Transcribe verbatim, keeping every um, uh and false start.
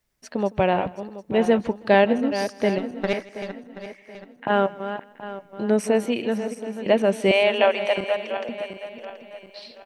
Es como para desenfocarnos del estrés. Ah, no sé si, no sé si quisieras hacerlo ahorita en un rato.